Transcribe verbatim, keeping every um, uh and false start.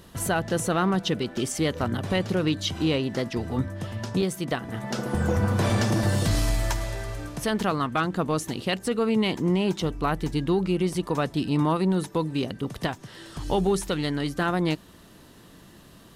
Sata sa vama će biti Svjetlana Petrović i Aida Đugum. Vijesti dana. Centralna banka Bosne i Hercegovine neće otplatiti dug i rizikovati imovinu zbog vijadukta. Obustavljeno izdavanje